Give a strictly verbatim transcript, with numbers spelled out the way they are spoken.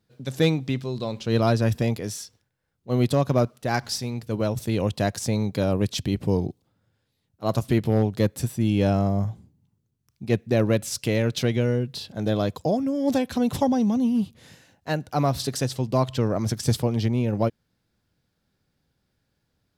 the thing people don't realize, I think, is when we talk about taxing the wealthy or taxing uh, rich people, a lot of people get the uh, get their red scare triggered, and they're like, "Oh no, they're coming for my money." And I'm a successful doctor. I'm a successful engineer. Why?